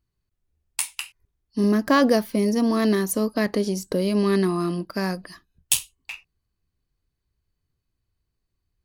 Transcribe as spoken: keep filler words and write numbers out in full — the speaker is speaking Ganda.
Mu maka gaffe nze mwana asooka ate Kizito ye mwana wa mukaaga.